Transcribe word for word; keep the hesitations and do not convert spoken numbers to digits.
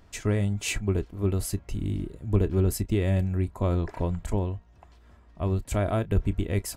range, bullet velocity, bullet velocity, and recoil control. I will try out the P P X